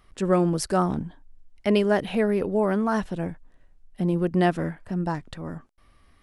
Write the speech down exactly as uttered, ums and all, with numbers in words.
Jerome was gone, and he let Harriet Warren laugh at her, and he would never come back to her.